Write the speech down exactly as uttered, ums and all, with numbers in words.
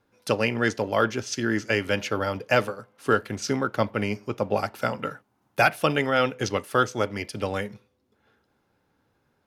Delane raised the largest Series A venture round ever for a consumer company with a black founder. That funding round is what first led me to Delane.